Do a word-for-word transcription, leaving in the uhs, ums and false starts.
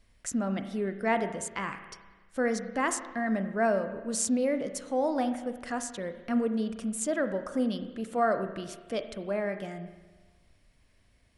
Next moment he regretted this act, for his best ermine robe was smeared its whole length with custard and would need considerable cleaning before it would be fit to wear again.